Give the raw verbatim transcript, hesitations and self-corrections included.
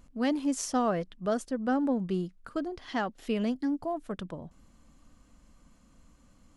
When he saw it, Buster Bumblebee couldn't help feeling uncomfortable.